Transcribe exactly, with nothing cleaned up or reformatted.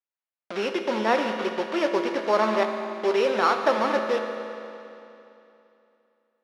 வீட்டுக்கு முன்னாடி இப்படி குப்பைய கொட்டிட்டு போறாங்க. ஒரே நாத்தமா இருக்கு.